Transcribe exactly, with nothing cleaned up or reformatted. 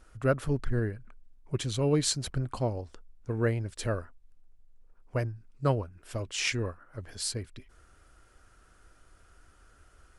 dreadful period, which has always since been called the Reign of Terror, when no one felt sure of his safety.